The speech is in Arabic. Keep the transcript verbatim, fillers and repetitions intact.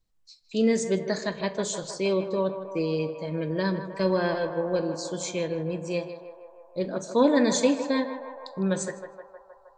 في ناس بتدخل حياتها الشخصية وتقعد ت- تعمل لها محتوى جوه السوشيال ميديا. الأطفال أنا شايفة هم